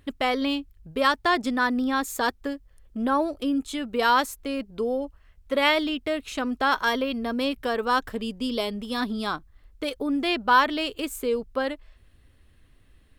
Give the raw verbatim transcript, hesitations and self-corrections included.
पैह्‌लें ब्याह्ता जनानियां सत्त, नौ इंच व्यास ते दो, त्रै लीटर क्षमता आह्‌ले नमें करवा खरीदी लैंदियां हियां ते उं'दे बाह्‌रले हिस्से उप्पर